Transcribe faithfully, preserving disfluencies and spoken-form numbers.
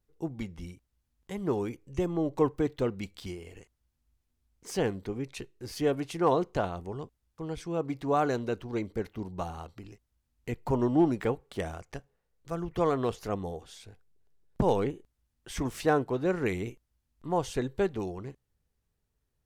ubbidì e noi demmo un colpetto al bicchiere. Sentovic si avvicinò al tavolo con la sua abituale andatura imperturbabile e con un'unica occhiata valutò la nostra mossa. Poi, sul fianco del re, mosse il pedone